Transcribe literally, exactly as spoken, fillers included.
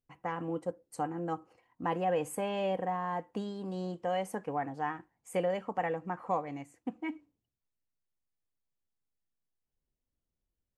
Estaba mucho sonando María Becerra, Tini, todo eso, que bueno, ya se lo dejo para los más jóvenes.